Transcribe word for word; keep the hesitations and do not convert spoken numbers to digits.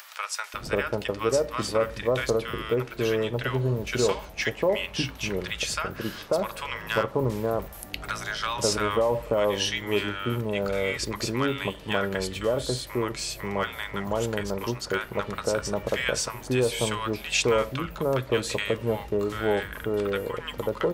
процентов зарядки, двадцать два сорок три. То есть на протяжении трех часов, чуть меньше, чем три часа, смартфон у меня, смартфон у меня разряжался, разряжался в режиме игры с максимальной, максимальной яркостью, яркостью, максимальной нагрузкой, нагрузкой на процессор. При этом здесь все отлично, только поднес я его к ходоку.